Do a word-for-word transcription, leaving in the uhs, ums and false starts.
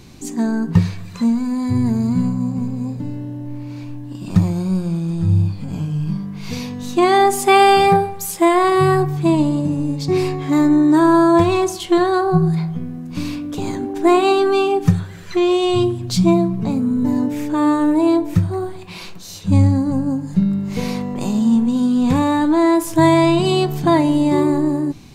So good, yeah. You say I'm selfish, I know it's true. Can't blame me for reaching when I'm falling for you. Baby, I'm a slave for you.